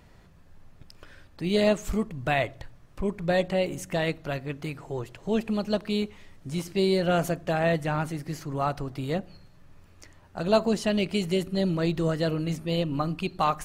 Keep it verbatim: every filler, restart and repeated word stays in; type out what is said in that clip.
तो ये है फ्रूट बैट। फ्रूट बैट है इसका एक प्राकृतिक होस्ट। होस्ट मतलब कि जिस पे ये रह सकता है, जहाँ से इसकी शुरुआत होती है। अगला क्वेश्चन है, किस देश ने मई दो हज़ार उन्नीस में मंकी पॉक्स